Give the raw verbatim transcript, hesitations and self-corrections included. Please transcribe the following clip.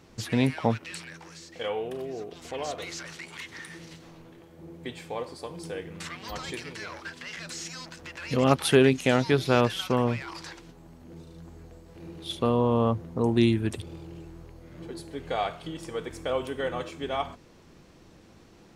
Não sei nem como. É o... Falado. Fiquei de fora, você só me segue, né? Não atira ninguém. Eu atiro em quem eu quiser, eu sou... Sou livre. Deixa eu te explicar. Aqui você vai ter que esperar o Juggernaut virar